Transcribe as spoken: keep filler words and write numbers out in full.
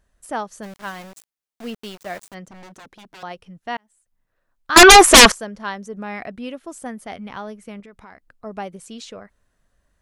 Self sometimes. We thieves are sentimental people, I confess. I myself sometimes admire a beautiful sunset in Alexandra Park or by the seashore.